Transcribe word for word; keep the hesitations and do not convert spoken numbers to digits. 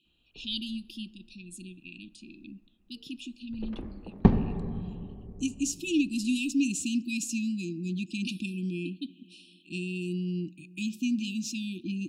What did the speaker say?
How do you keep a positive attitude? What keeps you coming into work every day? It's, it's funny because you asked me the same question when, when you came to Panama. And I think the answer is,